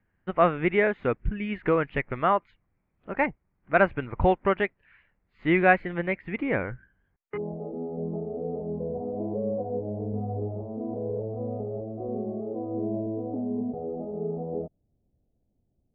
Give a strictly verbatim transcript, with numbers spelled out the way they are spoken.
of other videos, so please go and check them out. Okay, that has been the Colt Project. See you guys in the next video.